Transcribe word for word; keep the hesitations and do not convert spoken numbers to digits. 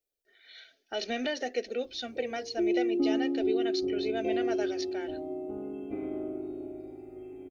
Els membres d'aquest grup són primats de mida mitjana que viuen exclusivament a Madagascar.